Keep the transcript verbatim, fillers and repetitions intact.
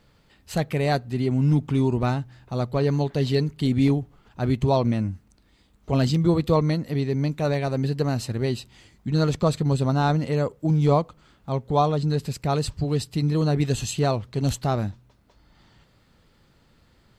S'ha creat, diríem, un nucli urbà a la qual hi ha molta gent que hi viu habitualment. Quan la gent viu habitualment, evidentment, cada vegada més et demana serveis. I una de les coses que ens demanaven era un lloc al qual la gent d'aquestes cales pogués tindre una vida social, que no estava.